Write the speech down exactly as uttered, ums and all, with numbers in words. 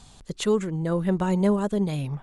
The children know him by no other name.